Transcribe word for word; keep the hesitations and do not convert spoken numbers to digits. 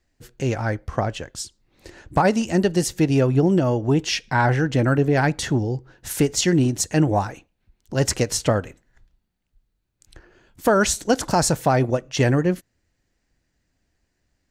A I projects. By the end of this video, you'll know which Azure Generative A I tool fits your needs and why. Let's get started. First, let's classify what generative